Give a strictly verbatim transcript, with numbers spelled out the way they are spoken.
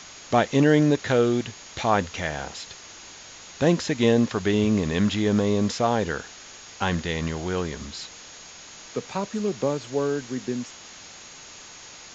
by entering the code PODCAST. Thanks again for being an M G M A Insider. I'm Daniel Williams. The popular buzzword we've been